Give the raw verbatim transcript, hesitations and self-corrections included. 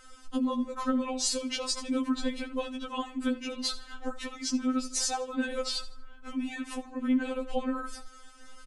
Among the criminals so justly overtaken by the divine vengeance, Hercules noticed Salmoneus, whom he had formerly met upon earth.